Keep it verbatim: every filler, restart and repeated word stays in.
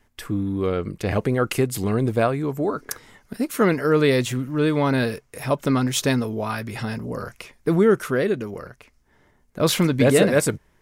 to um, to helping our kids learn the value of work? I think from an early age, you really want to help them understand the why behind work, that we were created to work. That was from the beginning. That's a, that's a